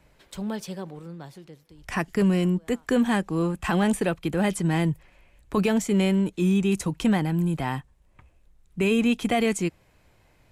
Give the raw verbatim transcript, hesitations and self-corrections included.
정말 제가 모르는 마술들도 가끔은 뜨끔하고 당황스럽기도 하지만 보경 씨는 이 일이 좋기만 합니다. 내일이 기다려지고